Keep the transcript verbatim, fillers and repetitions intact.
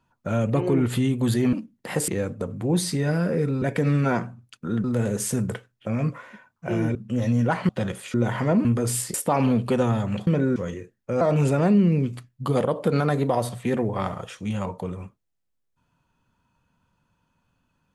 أه باكل امم. فيه جزئين، تحس يا الدبوس يا ال- لكن الصدر تمام. أه امم. يعني لحم مختلف الحمام، بس طعمه كده مكمل شوية. أه أنا زمان جربت إن أنا أجيب عصافير وأشويها وأكلها.